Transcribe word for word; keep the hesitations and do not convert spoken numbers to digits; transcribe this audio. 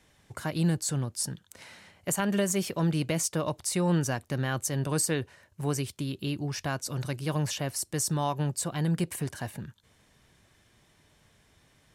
Ukraine zu nutzen. Es handele sich um die beste Option, sagte Merz in Brüssel, wo sich die E U-Staats- und Regierungschefs bis morgen zu einem Gipfel treffen.